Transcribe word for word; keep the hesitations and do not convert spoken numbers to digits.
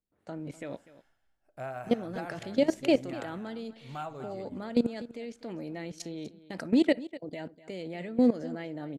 たんですよ。でもなんかフィギュアスケートってあんまりこう周りにやってる人もいないし、なんか見るのであってやるものじゃないなみ